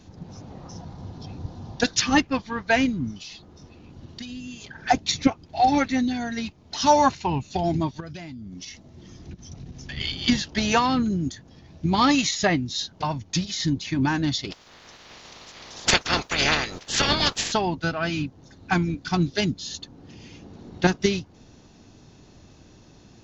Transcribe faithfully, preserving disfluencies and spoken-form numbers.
the type of revenge, the extraordinarily powerful form of revenge, is beyond my sense of decent humanity to comprehend. So much so that I am convinced that the